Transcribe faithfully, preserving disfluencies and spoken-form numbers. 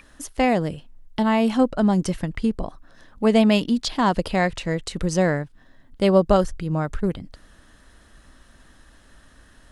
fairly, and I hope among different people, where they may each have a character to preserve, they will both be more prudent.